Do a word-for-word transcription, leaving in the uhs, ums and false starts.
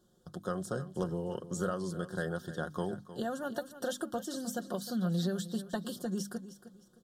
pukance, lebo zrazu sme krajina feťákov. Ja už mám tak trošku pocit, že sme sa posunuli, že už tých takýchto diskusí